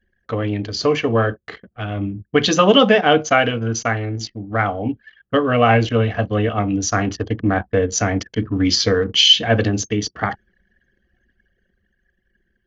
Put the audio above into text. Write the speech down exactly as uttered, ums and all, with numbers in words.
going into social work, um, which is a little bit outside of the science realm, but relies really heavily on the scientific method, scientific research, evidence based practice.